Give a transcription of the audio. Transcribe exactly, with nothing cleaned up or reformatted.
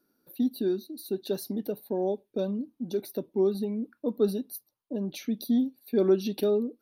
Features such as metaphor, pun, juxtaposing opposites, and tricky theological